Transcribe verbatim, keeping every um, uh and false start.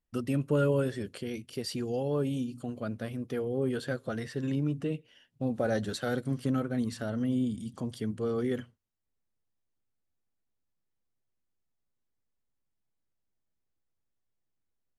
¿Cuánto tiempo debo decir que, que si voy y con cuánta gente voy? O sea, ¿cuál es el límite como para yo saber con quién organizarme y, y con quién puedo ir?